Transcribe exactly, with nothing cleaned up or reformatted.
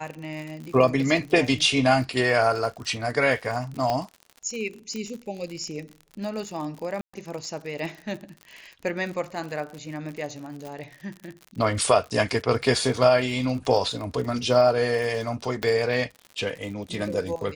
carne, dipende se Probabilmente vuoi. vicina anche alla cucina greca, no? Sì, sì, suppongo di sì. Non lo so ancora, ma ti farò sapere. Per me è importante la cucina, a me piace mangiare. No, infatti, anche perché se vai in un posto e non puoi mangiare, non puoi bere, cioè è inutile Non andare in quel godi.